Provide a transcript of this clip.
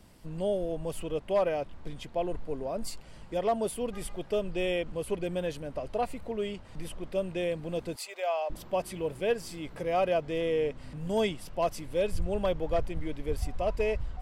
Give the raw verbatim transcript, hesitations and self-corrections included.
nouă măsurătoare a principalor poluanți, iar la măsuri discutăm de măsuri de management al traficului, discutăm de îmbunătățirea spațiilor verzi, crearea de noi spații verzi mult mai bogate în biodiversitate.